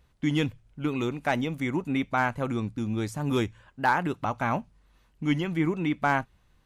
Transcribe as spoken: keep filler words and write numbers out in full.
Tuy nhiên, lượng lớn ca nhiễm virus Nipah theo đường từ người sang người đã được báo cáo. Người nhiễm virus Nipah